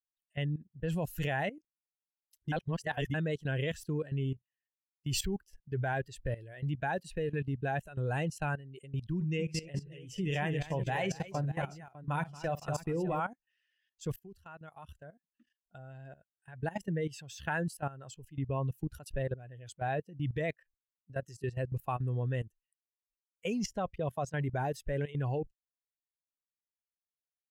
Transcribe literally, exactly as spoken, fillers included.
En best wel vrij. Die ja, een beetje naar rechts toe en die, die zoekt de buitenspeler. En die buitenspeler die blijft aan de lijn staan en die, en die doet niks. En, en, en je ziet Reijnders wel wijzen van, ja, ja, van maak jezelf aan speelbaar. Zijn voet gaat naar achter. Uh, hij blijft een beetje zo schuin staan alsof hij die bal aan de voet gaat spelen bij de rechtsbuiten. Die back, dat is dus het befaamde moment. Eén stapje alvast naar die buitenspeler in de hoop